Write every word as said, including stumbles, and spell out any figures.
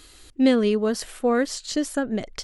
Millie was forced to submit.